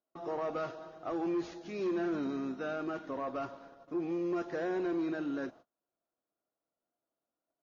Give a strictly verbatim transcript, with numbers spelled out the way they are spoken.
مقربة أو مسكينا ذا متربة ثم كان من الذين